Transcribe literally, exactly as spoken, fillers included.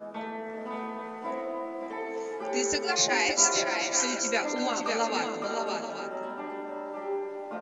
Ты соглашаешься, что у тебя ума маловато?